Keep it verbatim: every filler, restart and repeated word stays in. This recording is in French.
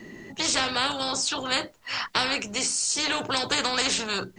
pyjama ou en survêt avec des stylos plantés dans les cheveux.